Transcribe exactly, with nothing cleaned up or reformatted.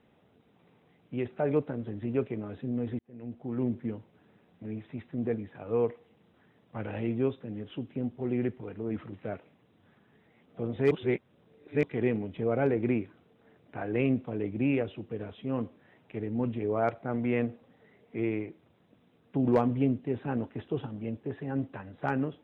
Y es algo tan sencillo que no, no existe un columpio, no existe un deslizador, para ellos tener su tiempo libre y poderlo disfrutar. Entonces, le queremos llevar alegría, talento, alegría, superación. Queremos llevar también eh, puro ambiente sano, que estos ambientes sean tan sanos